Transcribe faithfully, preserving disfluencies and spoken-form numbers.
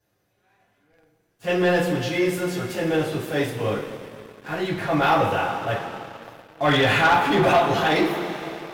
ten minutes with Jesus or ten minutes with Facebook? How do you come out of that? Like, are you happy about life?